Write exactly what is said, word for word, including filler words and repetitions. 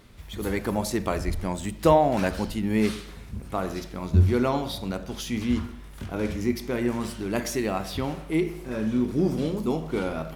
Puisqu'on avait commencé par les expériences du temps, on a continué par les expériences de violence, on a poursuivi avec les expériences de l'accélération et euh, nous rouvrons donc, euh, après